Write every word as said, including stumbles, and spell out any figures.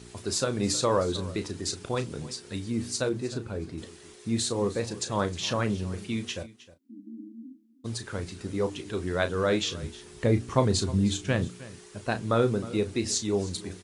After so many sorrows and bitter disappointments, a youth so dissipated, you saw a better time shining in the future. Consecrated to the object of your adoration, gave promise of new strength. At that moment the abyss yawns before